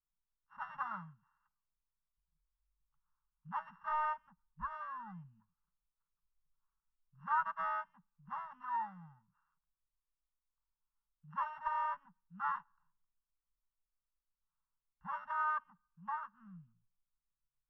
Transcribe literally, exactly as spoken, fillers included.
Leaders, Nathan Broom, Jonathan Daniels, Jaden Mack, Tatum Martin,